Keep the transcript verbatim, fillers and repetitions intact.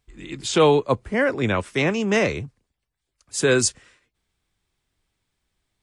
so apparently now Fannie Mae says